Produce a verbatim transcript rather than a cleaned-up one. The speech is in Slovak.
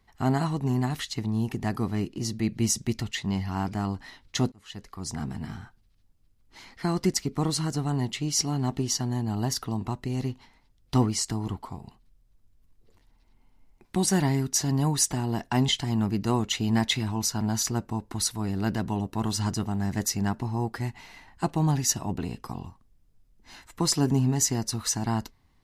a náhodný návštevník Dagovej izby by zbytočne hádal, čo to všetko znamená. Chaoticky porozhadzované čísla napísané na lesklom papieri tou istou rukou. Pozerajúce neustále Einsteinovi do očí, načiahol sa naslepo po svoje ledabolo porozhadzované veci na pohovke a pomaly sa obliekol. V posledných mesiacoch sa rád